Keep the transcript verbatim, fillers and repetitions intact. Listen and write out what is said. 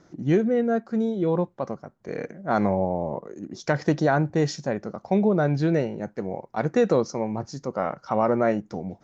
有名な国、ヨーロッパとかって、あの、比較的安定してたりとか、今後何十年やっても、ある程度その街とか変わらないと思